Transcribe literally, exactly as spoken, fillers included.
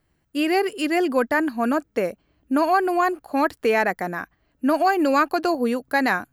ᱤᱨᱟᱹᱞ ᱤᱨᱟᱹᱞ ᱜᱚᱴᱟᱝ ᱦᱚᱱᱚᱛ ᱛᱮ ᱱᱚᱜᱼᱚ ᱱᱚᱣᱟᱱ ᱠᱷᱚᱸᱰ ᱛᱮᱭᱟᱨ ᱟᱠᱟᱱᱟ ᱾ ᱱᱚᱜᱼᱚᱭ ᱱᱚᱣᱟ ᱠᱚᱫᱚ ᱦᱩᱭᱩᱜ ᱠᱟᱱᱟ